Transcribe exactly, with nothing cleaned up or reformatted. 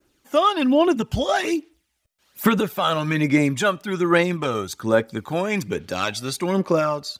fun and wanted to play. For the final minigame, jump through the rainbows, collect the coins, but dodge the storm clouds.